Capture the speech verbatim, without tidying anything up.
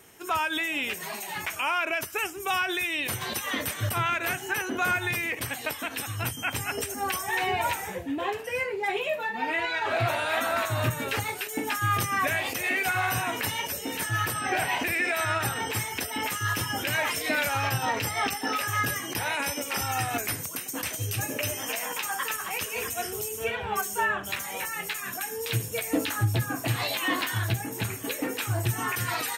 वाली आरएसएस वाली आरएसएस वाली मंदिर यही बनेगा। जय श्री राम जय श्री राम जय श्री राम जय हनुमान।